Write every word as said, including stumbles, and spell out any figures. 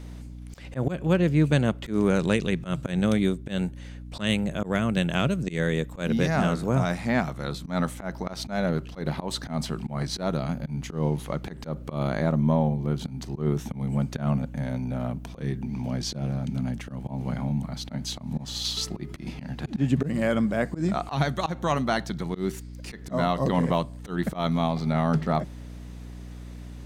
And what what have you been up to uh, lately, Bump? I know you've been playing around and out of the area quite a bit yeah, now as well. I have. As a matter of fact, last night I played a house concert in Wayzata and drove. I picked up uh, Adam Moe, lives in Duluth, and we went down and uh, played in Wayzata, and then I drove all the way home last night, so I'm a little sleepy here today. Did you bring Adam back with you? Uh, I, I brought him back to Duluth, kicked him oh, out, okay. going about thirty-five miles an hour, dropped